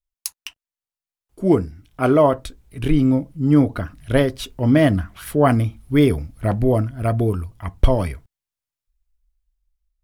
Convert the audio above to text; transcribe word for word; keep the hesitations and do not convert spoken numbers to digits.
kuon, alot, ring'o, nyuka, rech, omena, fwani, wiu, rabuon, rabolo, apoyo.